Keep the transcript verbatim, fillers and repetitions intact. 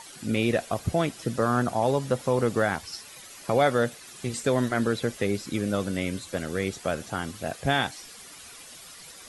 made a point to burn all of the photographs. However, he still remembers her face even though the name's been erased by the time that passed.